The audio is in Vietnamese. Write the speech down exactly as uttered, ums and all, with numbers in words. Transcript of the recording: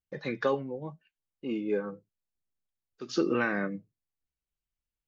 sẽ thành công đúng không? Thì ờ, thực sự là